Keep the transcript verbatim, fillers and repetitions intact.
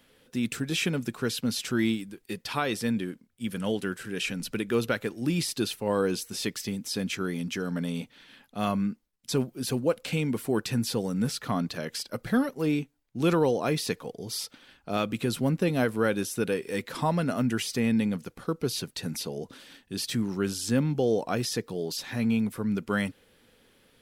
The tradition of the Christmas tree, it ties into even older traditions, but it goes back at least as far as the sixteenth century in Germany. Um, so, so what came before tinsel in this context? Apparently, literal icicles, uh, because one thing I've read is that a, a common understanding of the purpose of tinsel is to resemble icicles hanging from the branch.